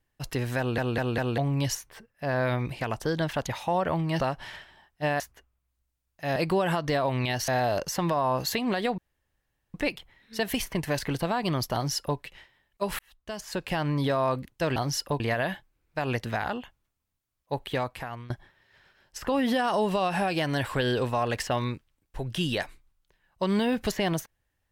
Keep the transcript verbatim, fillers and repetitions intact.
att det är väldigt, väldigt, väldigt ångest eh, hela tiden för att jag har ångest. Eh, eh, igår hade jag ångest eh, som var så himla jobbig. Så jag visste inte vad jag skulle ta vägen någonstans. Och oftast så kan jag dölans och det väldigt väl. Och jag kan skoja och vara hög energi och vara liksom på G. Och nu på senaste